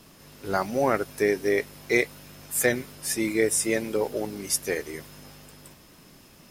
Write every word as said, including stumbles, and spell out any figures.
La muerte de He Zhen sigue siendo un misterio.